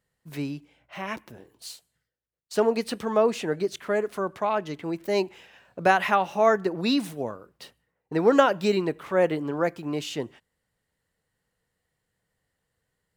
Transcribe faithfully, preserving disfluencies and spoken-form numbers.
V happens. Someone gets a promotion or gets credit for a project, and we think about how hard that we've worked, and that we're not getting the credit and the recognition.